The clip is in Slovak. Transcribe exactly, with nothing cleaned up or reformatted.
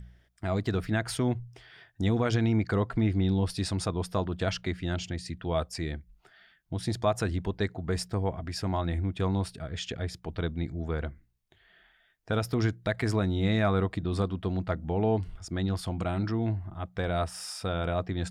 Ahojte do Finaxu. Neuváženými krokmi v minulosti som sa dostal do ťažkej finančnej situácie. Musím splácať hypotéku bez toho, aby som mal nehnuteľnosť a ešte aj spotrebný úver. Teraz to už je také zle nie, ale roky dozadu tomu tak bolo. Zmenil som branžu a teraz relatívne